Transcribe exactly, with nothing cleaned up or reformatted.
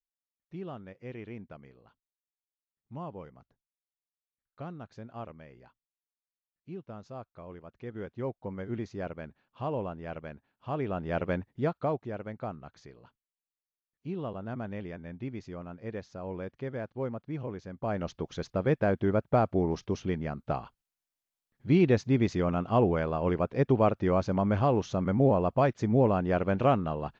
Tilanne eri rintamilla. Maavoimat. Kannaksen armeija. Iltaan saakka olivat kevyet joukkomme Ylisjärven, Halolanjärven, Halilanjärven ja Kaukjärven kannaksilla. Illalla nämä neljännen divisioonan edessä olleet keveät voimat vihollisen painostuksesta vetäytyivät pääpuolustuslinjan taa. Viides divisioonan alueella olivat etuvartioasemamme hallussamme muualla paitsi Muolaanjärven rannalla,